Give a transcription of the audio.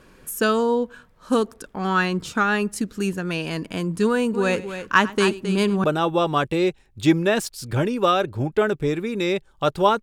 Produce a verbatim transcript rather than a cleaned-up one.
so hooked on trying to please a man and doing what I think men want. બનાવવા માટે gymnasts ઘણીવાર ઘૂંટણ ફેરવીને અથવા